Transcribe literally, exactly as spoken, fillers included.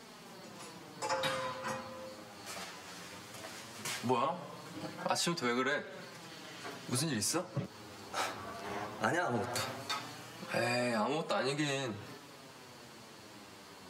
뭐야? 아침부터 왜 그래? 무슨 일 있어? 아니야, 아무것도. 에이, 아무것도 아니긴.